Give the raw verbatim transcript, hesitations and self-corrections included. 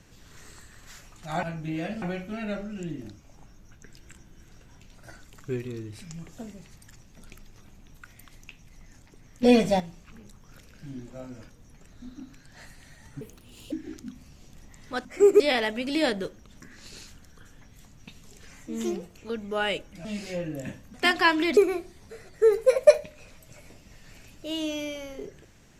బిర్యానీ పెట్టుకునేటప్పుడు వీడియో తీసి మొత్తం చేయాలి, మిగిలివద్దు. Good bye. మొత్తం కంప్లీట్.